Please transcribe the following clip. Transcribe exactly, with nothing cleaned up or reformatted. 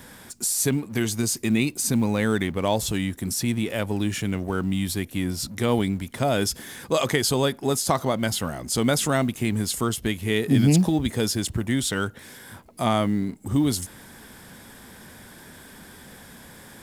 sim there's this innate similarity, but also you can see the evolution of where music is going because, okay, so like, let's talk about Mess Around. So Mess Around became his first big hit, and mm-hmm. it's cool because his producer, um, who was